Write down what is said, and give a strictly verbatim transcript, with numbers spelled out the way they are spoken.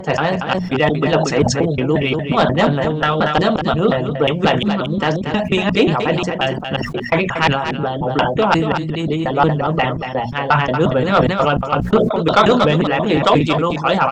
thầy nói vì ra bị lòng sẽ sẽ nhiều luôn đi đúng rồi nếu mà đâu mà nếu mà nước là nước là là nhưng mà chúng ta cũng khi ký học phải đi sẽ là hai cái hai là là một lần đó đi đi đi lên đó làm làm hai ba hai nước về nếu mà nếu mà nước không có nước về mình làm gì tốt gì luôn khỏi học